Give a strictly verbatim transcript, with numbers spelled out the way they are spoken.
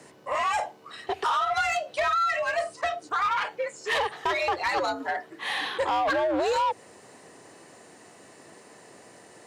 Oh my God! What a surprise! She's great. I love her. Uh, well, we all